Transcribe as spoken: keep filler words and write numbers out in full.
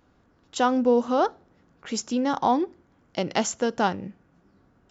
Zhang Bohe Christina Ong and Esther Tan